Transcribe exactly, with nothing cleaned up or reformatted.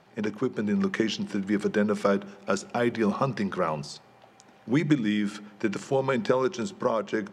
and equipment in locations that we have identified as ideal hunting grounds. We believe that the former intelligence project